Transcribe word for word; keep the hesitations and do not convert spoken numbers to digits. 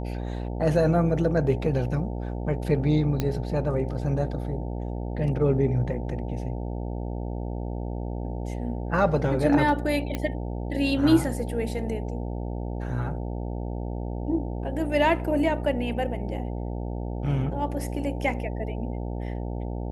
ऐसा है ना, मतलब मैं देख के डरता हूँ बट फिर भी मुझे सबसे ज्यादा वही पसंद है, तो फिर कंट्रोल भी नहीं होता एक तरीके से। अच्छा। आप बताओ अच्छा, अगर मैं आप। आपको एक ऐसा ड्रीमी सा हाँ। सिचुएशन देती हूँ। हाँ। हम्म, अगर विराट कोहली आपका नेबर बन जाए तो हम्म। आप उसके लिए क्या क्या करेंगे?